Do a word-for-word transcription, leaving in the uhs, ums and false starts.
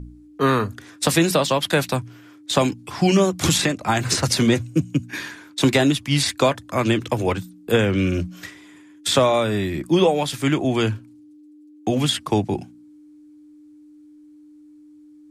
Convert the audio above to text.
Mm. Så findes der også opskrifter, som hundrede procent egner sig til mænd, som gerne vil spise godt og nemt og hurtigt. Øhm, så øh, udover selvfølgelig Ove, Oves kogebog,